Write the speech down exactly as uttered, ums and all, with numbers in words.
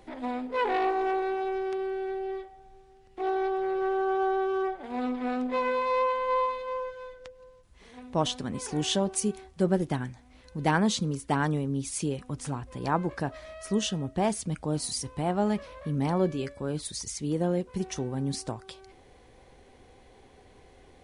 Poštovani slušaoci, dobar dan. U današnjem izdanju emisije Od Zlata jabuka slušamo pesme koje su se pevale i melodije koje su se svirale pri čuvanju stoke.